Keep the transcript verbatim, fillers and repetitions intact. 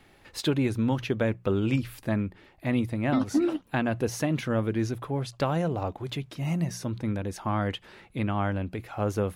study is much about belief than anything else. Mm-hmm. And at the centre of it is, of course, dialogue, which again is something that is hard in Ireland because of